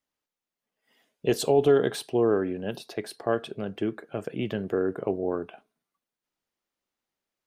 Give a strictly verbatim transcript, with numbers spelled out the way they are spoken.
Its older Explorer unit takes part in the Duke of Edinburgh Award.